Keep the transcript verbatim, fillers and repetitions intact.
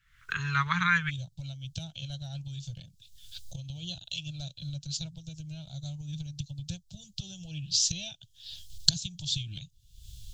la barra de vida por la mitad, él haga algo diferente. Cuando vaya en la, en la tercera parte del terminal, haga algo diferente. Y cuando esté a punto de morir, sea casi imposible